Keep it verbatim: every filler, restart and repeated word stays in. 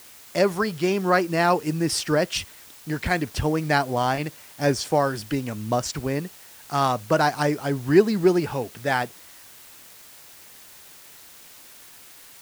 every game right now in this stretch, you're kind of towing that line as far as being a must win. Uh, but I, I, I really, really hope that